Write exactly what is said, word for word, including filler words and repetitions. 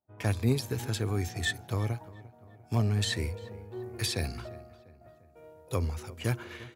Κανείς δεν θα σε βοηθήσει τώρα, μόνο εσύ, εσένα. Το μάθα πια